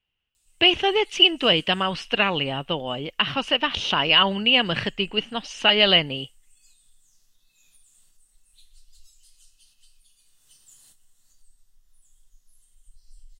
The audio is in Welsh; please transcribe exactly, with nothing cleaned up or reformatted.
Beth oeddet ti'n dweud am Awstralia ddoe, achos efallai awn ni am ychydig wythnosau eleni?